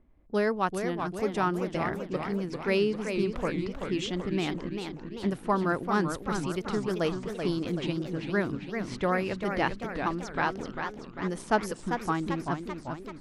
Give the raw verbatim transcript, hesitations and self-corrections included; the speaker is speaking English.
Blair Watson and Uncle John were there, looking as grave as the important occasion demanded, and the former at once proceeded to relate the scene in James's room, the story of the death of Thomas Bradley, and the subsequent finding of